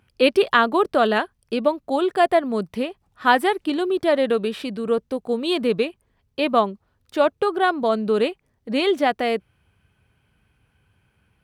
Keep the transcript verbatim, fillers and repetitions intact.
এটি আগরতলা এবং কলকাতার মধ্যে হাজার কিলোমিটারেরও বেশি দূরত্ব কমিয়ে দেবে এবং চট্টগ্রাম বন্দরে রেল যাতায়াত